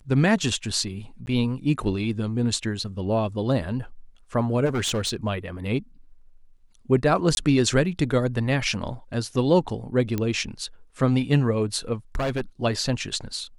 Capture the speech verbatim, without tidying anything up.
The magistracy, being equally the ministers of the law of the land, from whatever source it might emanate, would doubtless be as ready to guard the national as the local regulations from the inroads of private licentiousness.